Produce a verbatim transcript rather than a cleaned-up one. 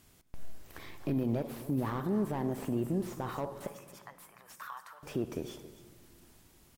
In den letzten Jahren seines Lebens war hauptsächlich als Illustrator tätig.